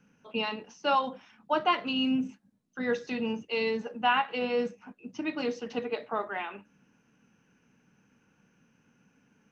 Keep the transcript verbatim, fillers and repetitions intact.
And so what that means for your students is that is typically a certificate program.